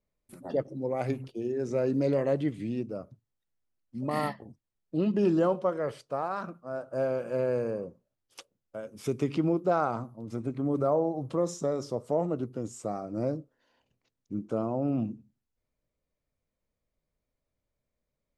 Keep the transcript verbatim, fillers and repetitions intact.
que acumular riqueza e melhorar de vida. Mas um bilhão para gastar, é, é, é, você tem que mudar, você tem que mudar o, o processo, a forma de pensar, né? Então,